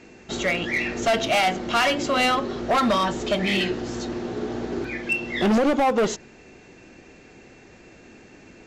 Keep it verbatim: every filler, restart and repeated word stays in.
substrate, such as potting soil or moss, can be used. And what about the